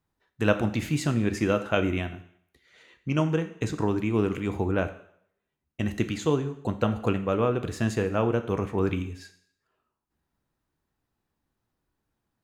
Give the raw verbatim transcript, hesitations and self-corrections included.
de la Pontificia Universidad Javeriana. Mi nombre es Rodrigo del Río Joglar. En este episodio contamos con la invaluable presencia de Laura Torres Rodríguez.